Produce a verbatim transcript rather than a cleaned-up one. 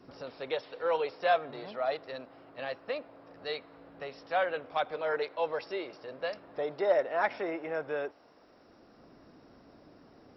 since, I guess, the early seventies, mm-hmm. right? And, and I think they, they started in popularity overseas, didn't they? They did. And actually, you know, the